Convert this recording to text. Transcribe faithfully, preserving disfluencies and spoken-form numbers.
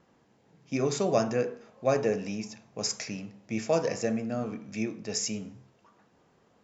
He also wondered why the lift was clean before the examiner viewed the scene.